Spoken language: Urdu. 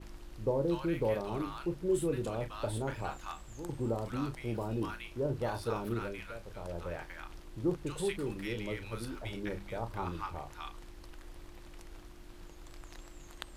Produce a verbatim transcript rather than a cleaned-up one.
دورے کے دوران اس نے جو لباس پہنا تھا وہ گلابی، خوبانی یا زعفرانی رنگ کا بتایا گیا، جو سکھوں کے لیے مذہبی اہمیت کا حامل تھا۔